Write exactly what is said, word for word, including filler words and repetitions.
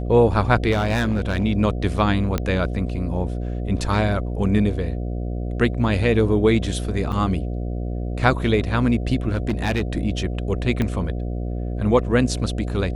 Oh, how happy I am that I need not divine what they are thinking of in Tyre or Nineveh. Break my head over wages for the army. Calculate how many people have been added to Egypt or taken from it, and what rents must be collected.